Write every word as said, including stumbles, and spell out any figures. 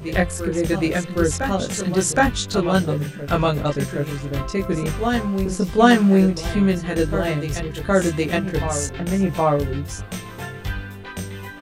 excavated the Emperor's palace and dispatched to London, among other treasures of antiquity, the sublime winged human-headed lions which guarded the entrance, and many bas-reliefs.